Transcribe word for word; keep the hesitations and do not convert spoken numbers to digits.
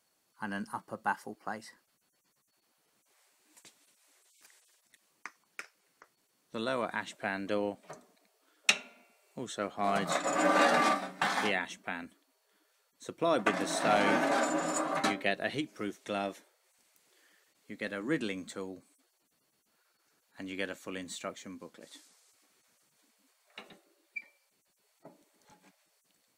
and an upper baffle plate. The lower ashpan door also hides the ashpan. Supplied with the stove, you get a heat-proof glove, you get a riddling tool, and you get a full instruction booklet.